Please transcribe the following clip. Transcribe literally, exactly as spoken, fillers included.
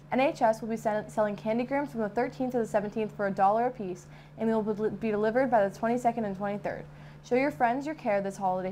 N H S will be selling candygrams from the thirteenth to the seventeenth for a dollar a piece, and they will be delivered by the twenty-second and twenty-third. Show your friends your care this holiday